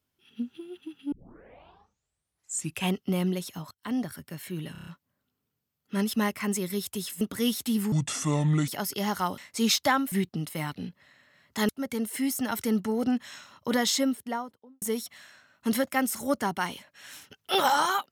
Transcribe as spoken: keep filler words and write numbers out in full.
Sie kennt nämlich auch andere Gefühle. Manchmal kann sie richtig, bricht die Wut förmlich aus ihr heraus. Sie stampft wütend werden, dann mit den Füßen auf den Boden oder schimpft laut um sich und wird ganz rot dabei.